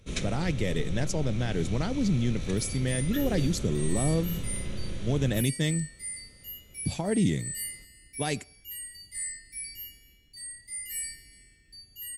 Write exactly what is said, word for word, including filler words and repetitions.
but I get it, and that's all that matters. When I was in university, man, you know what I used to love more than anything? Partying. Like,